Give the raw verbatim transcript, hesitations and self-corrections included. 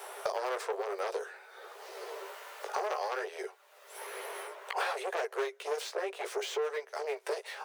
The honor for one another. I want to honor you. Wow, you got great gifts. Thank you for serving. I mean, th-